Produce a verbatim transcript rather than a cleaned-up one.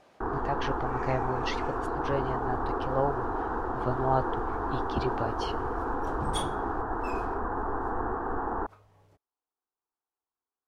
Мы также помогаем улучшить водоснабжение на Токелау, Вануату и Кирибати.